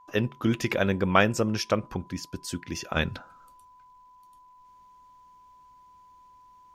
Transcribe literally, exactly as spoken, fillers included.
endgültig einen gemeinsamen Standpunkt diesbezüglich ein.